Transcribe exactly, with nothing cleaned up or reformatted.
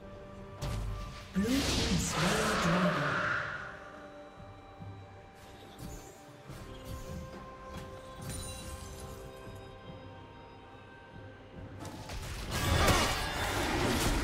Blue team slain dragon.